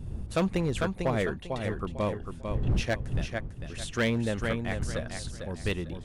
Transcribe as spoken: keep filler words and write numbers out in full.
Something is Something required, required to temper both, both, to check them, check them restrain them from excess, excess morbidity.